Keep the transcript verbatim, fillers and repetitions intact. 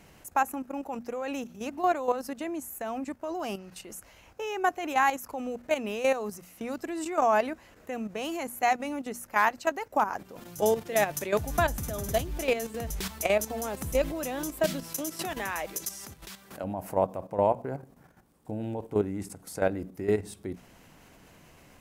passam por um controle rigoroso de emissão de poluentes. E materiais como pneus e filtros de óleo também recebem o descarte adequado. Outra preocupação da empresa é com a segurança dos funcionários. É uma frota própria, com um motorista, com C L T, respeitado.